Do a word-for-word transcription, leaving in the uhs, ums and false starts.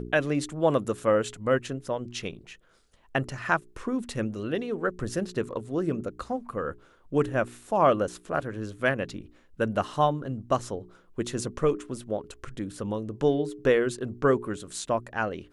at least one of the first merchants on 'Change, and to have proved him the lineal representative of William the Conqueror would have far less flattered his vanity than the hum and bustle which his approach was wont to produce among the bulls, bears, and brokers of Stock Alley.